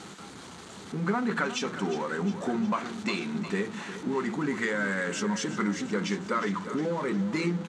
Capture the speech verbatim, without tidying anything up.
Un grande calciatore, un combattente, uno di quelli che eh, sono sempre riusciti a gettare il cuore dentro